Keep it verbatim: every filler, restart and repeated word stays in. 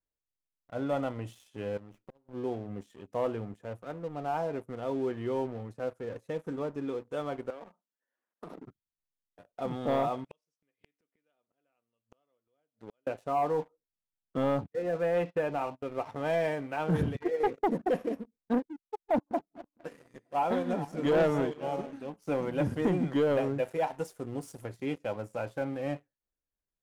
قال له انا مش مش بابلو ومش ايطالي ومش عارف. قال له ما انا عارف من اول يوم ومش عارف ايه. شايف الواد اللي قدامك ده؟ قام اه. قام باصص ناحيته كده، قام قلع النضاره والواد وقلع شعره. اه. ايه يا باشا انا عبد الرحمن عامل ايه؟ وعامل نفسه جامد. اقسم بالله فيلم ده, جامد. ده في احداث في النص فشيخه، بس عشان ايه